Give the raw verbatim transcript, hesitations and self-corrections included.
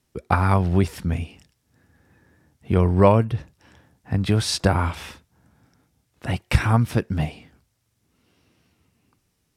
are with me. Your rod and your staff, they comfort me.